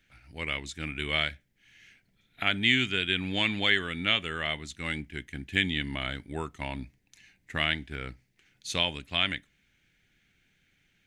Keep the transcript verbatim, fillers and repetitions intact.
what I was going to do. I I knew that in one way or another I was going to continue my work on trying to solve the climate